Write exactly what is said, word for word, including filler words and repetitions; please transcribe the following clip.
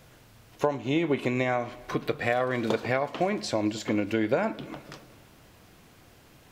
From here we can now put the power into the power point, so I'm just going to do that.